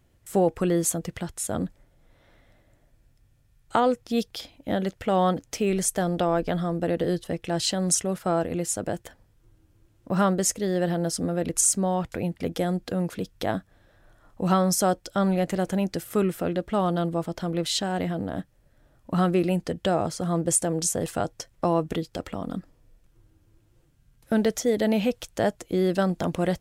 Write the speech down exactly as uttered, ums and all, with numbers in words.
få polisen till platsen. Allt gick enligt plan tills den dagen han började utveckla känslor för Elisabeth. Och han beskriver henne som en väldigt smart och intelligent ung flicka. Och han sa att anledningen till att han inte fullföljde planen var för att han blev kär i henne. Och han ville inte dö, så han bestämde sig för att avbryta planen. Under tiden i häktet, i väntan på rätt